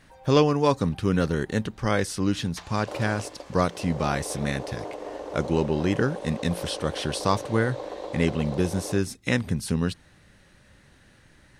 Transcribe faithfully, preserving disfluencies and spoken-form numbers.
Hello and welcome to another Enterprise Solutions podcast brought to you by Symantec, a global leader in infrastructure software, enabling businesses and consumers.